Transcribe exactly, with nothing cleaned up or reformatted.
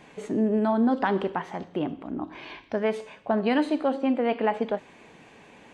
no notan que pasa el tiempo, ¿no? Entonces, cuando yo no soy consciente de que la situación